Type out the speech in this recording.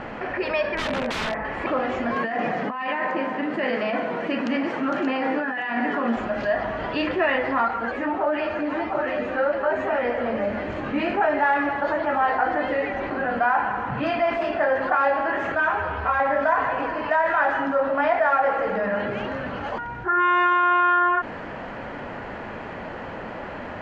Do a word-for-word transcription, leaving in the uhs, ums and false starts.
Kıymetli veliler konuşması, bayrak teslim töreni, sekizinci sınıf mezun öğrenci konuşması, İlköğretim Haftası, Cumhuriyetimizin koruyucusu baş öğretmenimiz, Büyük Önder Mustafa Kemal Atatürk huzurunda bir dakikalık saygı duruşuna ardından İstiklal Marşı'nı okumaya davet ediyorum.